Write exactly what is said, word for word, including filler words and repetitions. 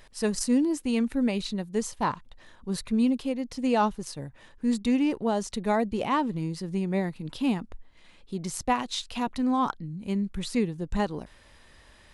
So soon as the information of this fact was communicated to the officer whose duty it was to guard the avenues of the American camp, he dispatched Captain Lawton in pursuit of the peddler.